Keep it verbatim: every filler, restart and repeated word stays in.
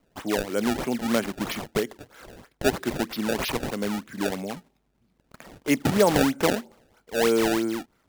pour la notion d'image est toute suspecte. Qu'est-ce que cette image cherche à manipuler en moi? Et puis en même temps, euh,